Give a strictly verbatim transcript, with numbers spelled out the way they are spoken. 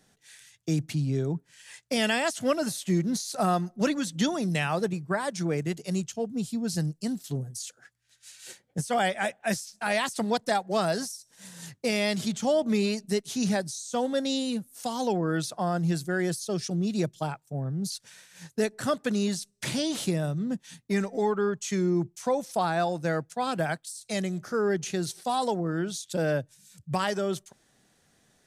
A P U. And I asked one of the students um, what he was doing now that he graduated, and he told me he was an influencer. And so I, I, I asked him what that was, and he told me that he had so many followers on his various social media platforms that companies pay him in order to profile their products and encourage his followers to buy those products.